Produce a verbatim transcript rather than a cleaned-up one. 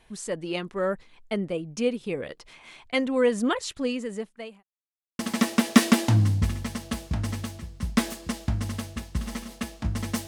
said the emperor, and they did hear it, and were as much pleased as if they had.